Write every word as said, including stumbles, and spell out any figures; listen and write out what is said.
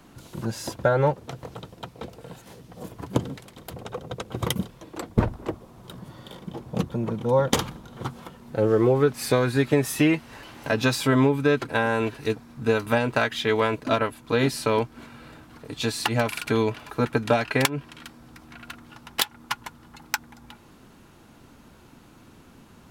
this panel. Open the door and remove it. So as you can see, I just removed it, and it the vent actually went out of place, so it just you have to clip it back in.